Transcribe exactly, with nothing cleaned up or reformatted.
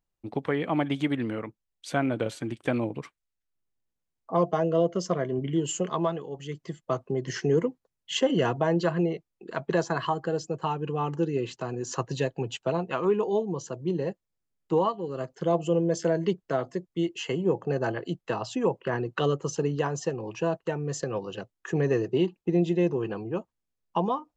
Kupayı ama ligi bilmiyorum. Sen ne dersin? Ligde ne olur? Ama ben Galatasaraylıyım biliyorsun ama hani objektif bakmayı düşünüyorum. Şey ya bence hani ya biraz hani halk arasında tabir vardır ya işte hani satacak maçı falan. Ya öyle olmasa bile doğal olarak Trabzon'un mesela ligde artık bir şey yok, ne derler, iddiası yok. Yani Galatasaray'ı yensen olacak, yenmesen olacak. Kümede de değil, birinciliğe de oynamıyor. Ama